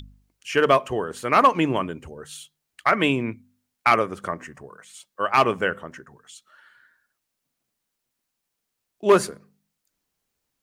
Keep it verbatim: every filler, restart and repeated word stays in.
shit about tourists. And I don't mean London tourists. I mean out of this country tourists or out of their country tourists. Listen,